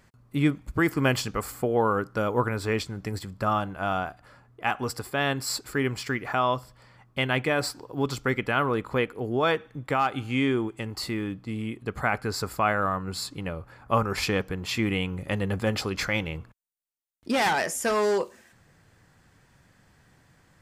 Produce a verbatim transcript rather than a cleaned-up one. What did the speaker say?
You briefly mentioned it before, the organization and things you've done, uh, Atlas Defense, Freedom Street Health, and I guess we'll just break it down really quick. What got you into the the practice of firearms, you know, ownership and shooting, and then eventually training? Yeah, so